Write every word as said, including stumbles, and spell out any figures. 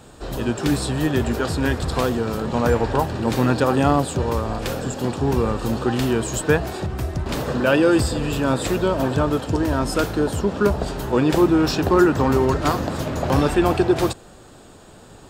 et de tous les civils et du personnel qui travaille dans l'aéroport. Donc on intervient sur tout ce qu'on trouve comme colis suspect. Blériot, ici Vigilien Sud, on vient de trouver un sac souple au niveau de chez Paul dans le hall un. On a fait une enquête de proximité.